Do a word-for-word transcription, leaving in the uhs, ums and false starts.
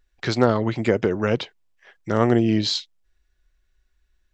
because now we can get a bit of red. Now I'm going to use